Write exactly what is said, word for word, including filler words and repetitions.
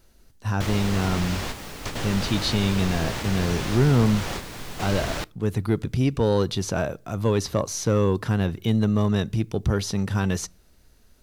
having um, been teaching in a in a room uh, with a group of people, it just I, I've always felt so kind of in the moment, people person kind of